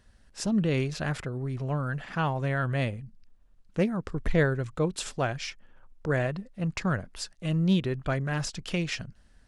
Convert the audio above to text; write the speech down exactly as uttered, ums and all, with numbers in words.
some days after we learn how they are made. They are prepared of goat's flesh, bread, and turnips, and kneaded by mastication.